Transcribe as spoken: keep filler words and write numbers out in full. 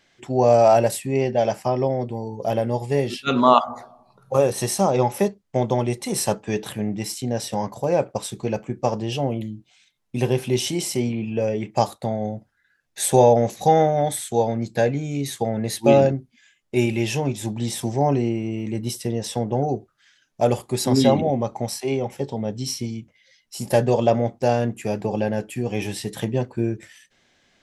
Ou à, à la Suède, à la Finlande, ou à la Le Norvège. Danemark. Ouais, c'est ça. Et en fait, pendant l'été, ça peut être une destination incroyable parce que la plupart des gens, ils, ils réfléchissent et ils, euh, ils partent en, soit en France, soit en Italie, soit en Oui, Espagne. Et les gens, ils oublient souvent les, les destinations d'en haut. Alors que sincèrement, on oui, m'a conseillé, en fait, on m'a dit si, si tu adores la montagne, tu adores la nature, et je sais très bien que